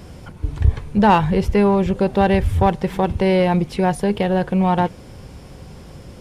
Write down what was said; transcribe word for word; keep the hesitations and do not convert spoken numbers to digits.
Da, este o jucătoare foarte, foarte ambițioasă, chiar dacă nu arată